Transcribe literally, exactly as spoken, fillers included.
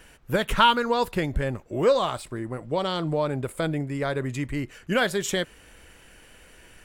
The Commonwealth Kingpin, Will Ospreay, went one-on-one in defending the I W G P United States Champion.